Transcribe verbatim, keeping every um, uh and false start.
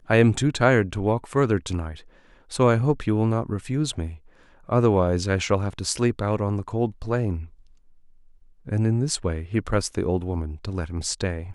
I am too tired to walk further tonight, so I hope you will not refuse me. Otherwise I shall have to sleep out on the cold plain." And in this way he pressed the old woman to let him stay.